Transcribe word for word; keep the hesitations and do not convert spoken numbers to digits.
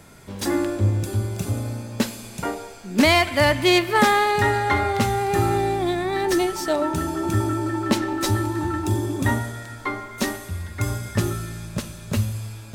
Met the divine soul.